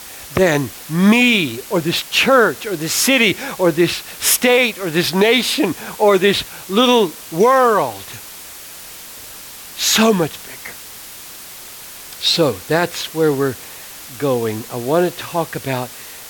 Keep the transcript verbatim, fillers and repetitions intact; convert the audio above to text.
than me or this church or this city or this state or this nation or this little world. So much bigger. So that's where we're going. I want to talk about